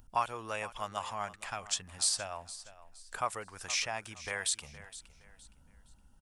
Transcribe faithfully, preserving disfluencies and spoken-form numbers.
Otto lay upon the hard couch in his cell, covered with a shaggy bearskin.